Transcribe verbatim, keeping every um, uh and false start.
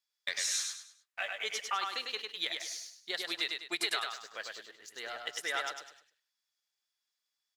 Yes. Uh, it, I think it, yes. Yes, we did. We did answer the question. It's the, uh, it's the answer.